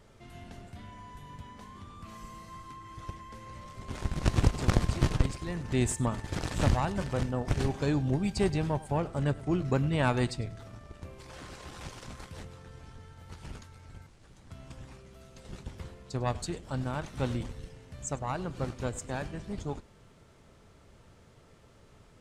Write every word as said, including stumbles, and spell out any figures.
Iceland દેશમાં સવાલ number નવ એવું કયું મૂવી છે જેમાં ફળ અને ફૂલ બંને આવે છે? જવાબ છે અનારકલી. સવાલ નંબર દસ કયા દેશની છોકરી